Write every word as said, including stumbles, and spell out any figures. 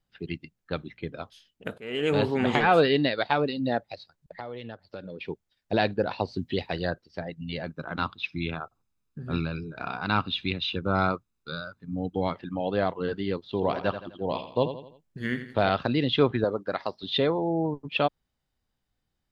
في ريدت قبل كذا. اوكي، اللي هو هو بس موجود. بحاول اني بحاول اني ابحث بحاول اني ابحث عنه واشوف هل اقدر احصل فيه حاجات تساعدني اقدر اناقش فيها مهم. ال- ال- اناقش فيها الشباب آه، في الموضوع في المواضيع الرياضيه بصوره ادق بصوره افضل. مهم. فخلينا نشوف اذا بقدر احصل شيء وان شاء